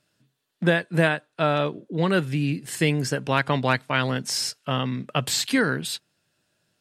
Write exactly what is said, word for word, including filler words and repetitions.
that that uh, one of the things that black on black violence um, obscures